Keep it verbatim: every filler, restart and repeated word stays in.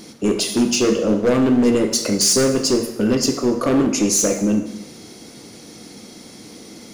It featured a one-minute conservative political commentary segment